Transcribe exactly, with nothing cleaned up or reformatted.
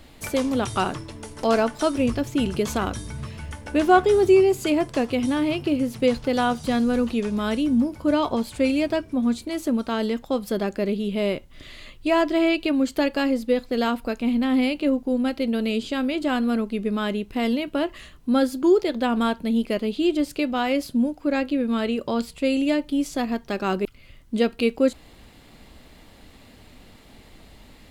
से मुलाकात। और अब खबरें तफसील के साथ। वफाकी वज़ीर सेहत का कहना है कि हिज़्ब इख्तिलाफ जानवरों की बीमारी मुँह खुरा ऑस्ट्रेलिया तक पहुँचने से मुताल्लिक़ खौफज़दा कर रही है। याद रहे कि मुश्तरका हिज़्ब इख्तिलाफ का कहना है कि हुकूमत इंडोनेशिया में जानवरों की बीमारी फैलने पर मजबूत इक़दामात नहीं कर रही, जिसके बायस मुँह खुरा की बीमारी ऑस्ट्रेलिया की सरहद तक आ गई, जबकि कुछ